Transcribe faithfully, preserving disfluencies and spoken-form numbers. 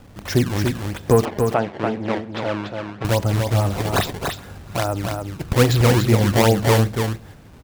treatment, but, but thankfully not, um, not, not, not, um, um, the places that we've been involved in,